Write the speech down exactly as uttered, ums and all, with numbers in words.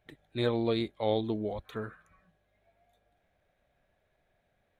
nearly all the water.